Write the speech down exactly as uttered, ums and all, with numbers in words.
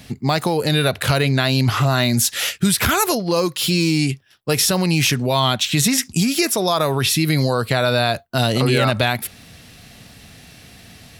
Michael ended up cutting Nyheim Hines, who's kind of a low key, like someone you should watch because he's he gets a lot of receiving work out of that uh, Indiana oh, yeah. back.